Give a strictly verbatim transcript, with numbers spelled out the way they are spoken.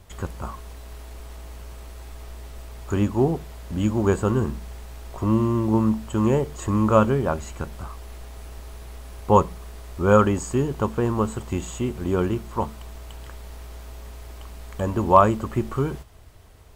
시켰다. 그리고 미국에서는 궁금증의 증가를 야기시켰다. But where is the famous dish really from? And why do people